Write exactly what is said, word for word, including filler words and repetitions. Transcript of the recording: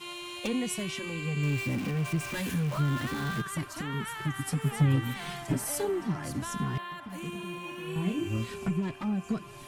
In the social media movement, there is this great movement about acceptance, positivity, but sometimes, right, I'm like, oh, I've got